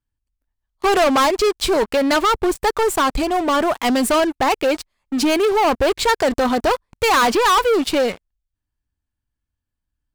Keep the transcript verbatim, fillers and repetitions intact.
હું રોમાંચિત છું કે નવા પુસ્તકો સાથેનું મારું એમેઝોન પેકેજ, જેની હું અપેક્ષા કરતો હતો, તે આજે આવ્યું છે.